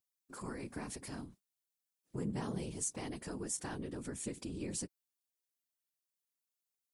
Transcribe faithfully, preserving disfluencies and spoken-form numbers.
Coreográfico. When Ballet Hispánico was founded over fifty years ago,